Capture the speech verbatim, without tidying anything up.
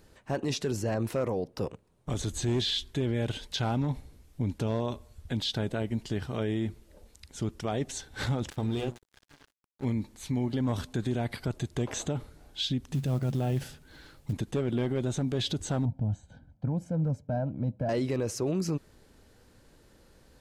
hat uns der Sam verraten. Also zuerst wäre Jamo und da entsteht eigentlich auch so die Vibes halt vom Lied. Und das Mogli macht dann direkt gerade den Text an, schreibt die da gerade live. Und dann wird schauen, wie das am besten zusammenpasst. Trotzdem, dass die Band mit den eigenen Songs und